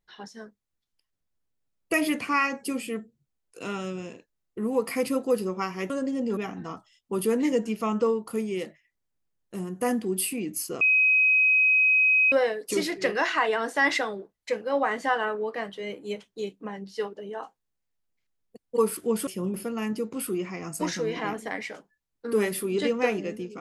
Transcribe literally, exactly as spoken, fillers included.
好像。但是他就是，呃，如果开车过去的话，还的那个纽远的，我觉得那个地方都可以，嗯、呃，单独去一次。对，就是、其实整个海洋三省，整个玩下来，我感觉也也蛮久的要。我我说停，芬兰就不属于海洋三省，不属于海洋三省，对，嗯、属于另外一个地方。